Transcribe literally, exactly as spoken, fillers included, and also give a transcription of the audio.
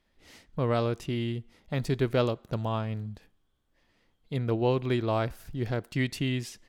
morality, and to develop the mind. In the worldly life, you have duties